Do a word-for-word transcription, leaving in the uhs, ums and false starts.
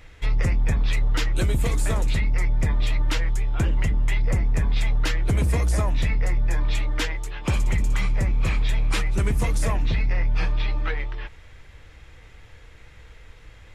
Let me fuck some. Let me fuck some. Let me fuck some.